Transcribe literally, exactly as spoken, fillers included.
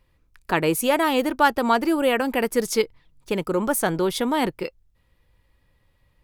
கடைசியா நான் எதிர்பார்த்த மாதிரி ஒரு இடம் கிடைச்சிருச்சு, எனக்கு ரொம்ப சந்தோஷமா இருக்கு.